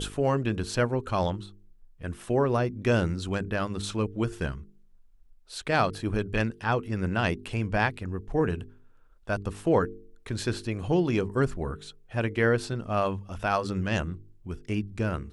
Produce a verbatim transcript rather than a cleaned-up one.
formed into several columns, and four light guns went down the slope with them. Scouts who had been out in the night came back and reported that the fort, consisting wholly of earthworks, had a garrison of a thousand men with eight guns.